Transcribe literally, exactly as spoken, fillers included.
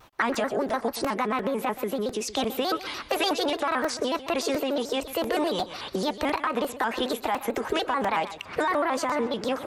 Ancak unda huçnagana benzer sizi чешкерси, зенчине тарагышне тершиземе ертсе быны, епер адрес калх регистрации тухны панрать. Ларура жан бегих